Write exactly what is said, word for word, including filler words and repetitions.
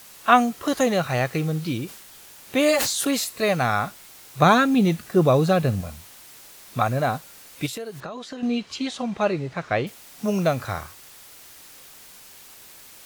आं फोथायनो हायाखैमोन दि बे स्विस ट्रेनआ बा मिनिट गोबाव जादोंमोन, मानोना बिसोर गावसोरनि थि समफारिनि थाखाय मुंदांखा।